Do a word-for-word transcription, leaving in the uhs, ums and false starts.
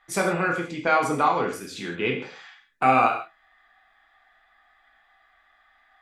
seven hundred fifty thousand dollars this year, Gabe. Uh,